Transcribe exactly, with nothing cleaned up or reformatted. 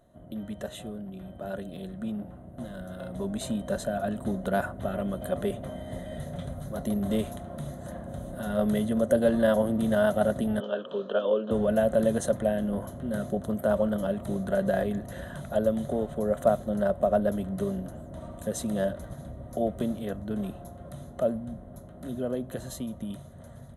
imbitasyon ni paring Elvin na bubisita sa Alcudra para magkape. Matindi. Uh, medyo matagal na ako hindi nakakarating ng Alcudra, although wala talaga sa plano na pupunta ako ng Alcudra dahil alam ko for a fact na napakalamig dun. Kasi nga open air dun eh. Pag nagra-ride ka sa city,